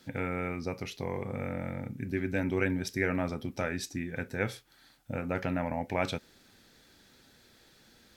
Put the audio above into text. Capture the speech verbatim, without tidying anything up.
e, zato što e, dividendu reinvestiraju nazad u taj isti E T F, e, dakle ne moramo plaćati